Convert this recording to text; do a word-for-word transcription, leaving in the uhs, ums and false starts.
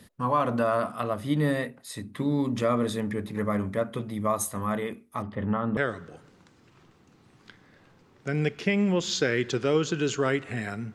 Ma guarda, alla fine, se tu già per esempio ti prepari un piatto di pasta, magari alternando. Terrible. Then the king will say to those at his right hand,